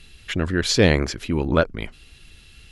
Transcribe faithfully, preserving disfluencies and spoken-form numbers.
of your sayings if you will let me.